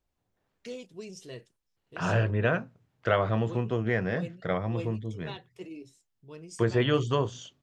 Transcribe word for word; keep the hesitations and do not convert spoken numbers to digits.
Kate Winslet. Ah, Eso. mira, trabajamos Buen- juntos bien, ¿eh? buen- Trabajamos juntos buenísima bien. actriz. Pues Buenísima ellos actriz. dos.